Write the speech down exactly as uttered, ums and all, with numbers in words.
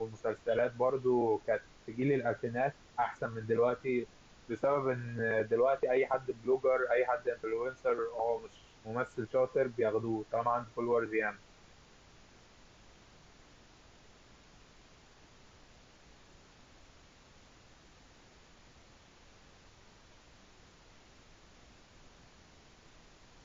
والمسلسلات برضو كانت في جيل الألفينات أحسن من دلوقتي، بسبب إن دلوقتي أي حد بلوجر، أي حد انفلونسر هو مش ممثل شاطر بياخدوه طالما عنده فولورز يعني.